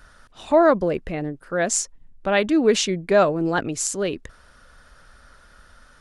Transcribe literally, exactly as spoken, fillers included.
"Horribly," panted Chris, "but I do wish you'd go and let me sleep."